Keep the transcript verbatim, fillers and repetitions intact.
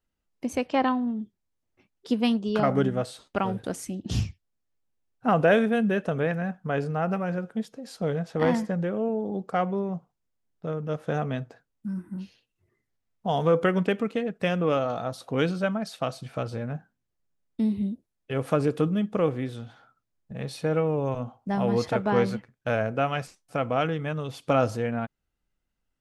Pensei que era um que vendia Cabo de um vassoura. pronto assim. Não, deve vender também, né? Mas nada mais é do que um extensor, né? Você vai É. estender o, o cabo da, da ferramenta. Uhum. Bom, eu perguntei porque tendo a- as coisas é mais fácil de fazer, né? Uhum. Eu fazia tudo no improviso. Esse era o- Dá a mais outra coisa. trabalho. É, dá mais trabalho e menos prazer, né?